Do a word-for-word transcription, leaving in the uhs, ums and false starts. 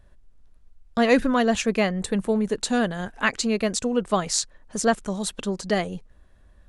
I open my letter again to inform you that Turner, acting against all advice, has left the hospital today.